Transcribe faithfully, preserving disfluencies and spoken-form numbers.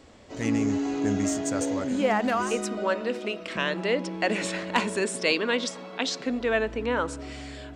painting than be successful at it. Yeah, no, it's wonderfully candid as, as a statement. I just, I just couldn't do anything else.